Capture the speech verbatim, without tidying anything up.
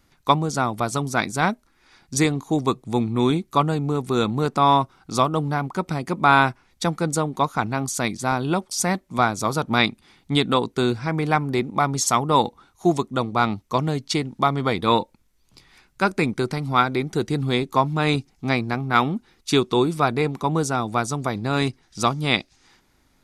có mưa rào và dông rải rác. Riêng khu vực vùng núi có nơi mưa vừa mưa to, gió đông nam cấp hai, cấp ba. Trong cơn dông có khả năng xảy ra lốc sét và gió giật mạnh. Nhiệt độ từ hai mươi lăm đến ba mươi sáu độ, khu vực đồng bằng có nơi trên ba mươi bảy độ. Các tỉnh từ Thanh Hóa đến Thừa Thiên Huế có mây, ngày nắng nóng, chiều tối và đêm có mưa rào và dông vài nơi, gió nhẹ.